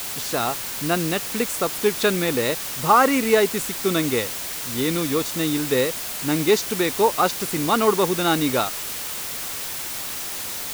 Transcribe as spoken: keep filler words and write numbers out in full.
ಇಶಾ, ನನ್ Netflix subscription ಮೇಲೆ ಭಾರೀ ರಿಯಾಯ್ತಿ ಸಿಕ್ತು ನಂಗೆ. ಏನೂ ಯೋಚ್ನೆ ಇಲ್ದೆ ನಂಗೆಷ್ಟ್ ಬೇಕೋ ಅಷ್ಟ್ ಸಿನ್ಮಾ ನೋಡ್ಬಹುದು ನಾನೀಗ.